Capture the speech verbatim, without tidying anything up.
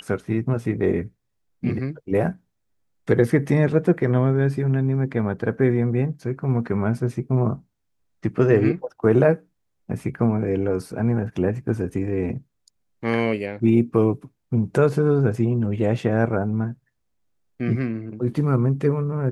exorcismo así de, y de Ujú. pelea. Pero es que tiene rato que no me veo así un anime que me atrape bien, bien. Soy como que más así como tipo de Ujú. vieja escuela, así como de los animes clásicos, así de Oh, ya. Bebop, todos esos así, Nuyasha, Ranma. Y Ujú, ujú. últimamente uno